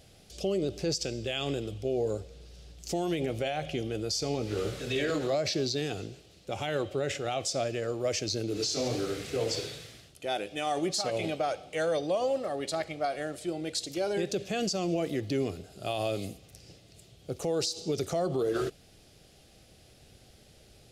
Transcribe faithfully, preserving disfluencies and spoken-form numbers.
pulling the piston down in the bore, forming a vacuum in the cylinder, and the air rushes in. The higher pressure outside air rushes into the cylinder and fills it. Got it. Now, are we talking so, about air alone? Are we talking about air and fuel mixed together? It depends on what you're doing. Um, of course, with a carburetor,